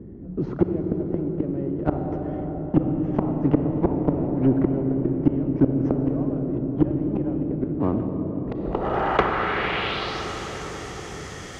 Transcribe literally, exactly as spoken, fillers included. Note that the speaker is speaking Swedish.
Så skulle jag kunna tänka mig att jag fasiken var på hur du skulle ha sett ut egentligen. Så jag, jag ringer Annika Burman.